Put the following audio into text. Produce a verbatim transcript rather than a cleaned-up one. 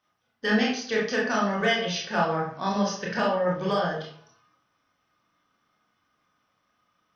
The mixture took on a reddish color, almost the color of blood.